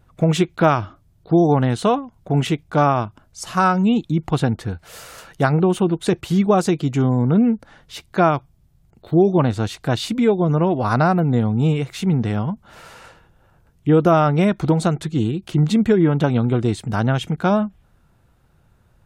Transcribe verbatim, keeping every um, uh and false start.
공시가 구억 원에서 공시가 상위 이 퍼센트, 양도소득세 비과세 기준은 시가 구억 원에서 시가 십이억 원으로 완화하는 내용이 핵심인데요. 여당의 부동산 특위 김진표 위원장 연결돼 있습니다. 안녕하십니까?